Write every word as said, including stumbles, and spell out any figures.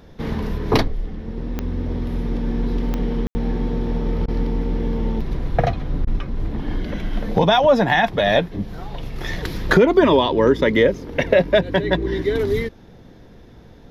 Well, that wasn't half bad. Could have been a lot worse, I guess.